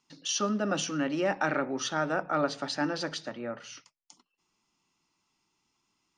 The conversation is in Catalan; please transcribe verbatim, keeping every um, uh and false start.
són de maçoneria arrebossada a les façanes exteriors.